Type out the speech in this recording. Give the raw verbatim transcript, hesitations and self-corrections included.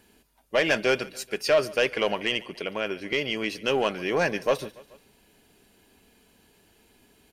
Välja on töötatud spetsiaalselt väikeloomakliinikutele mõeldud hügieenijuhised, nõuanded ja juhendid vastutusele